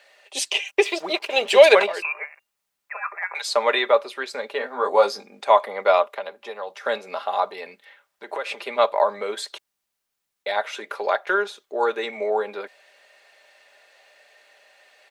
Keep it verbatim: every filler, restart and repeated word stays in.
Just you can enjoy the card. Somebody about this recently, I can't remember what it was, and talking about kind of general trends in the hobby, and the question came up, are most actually collectors, or are they more into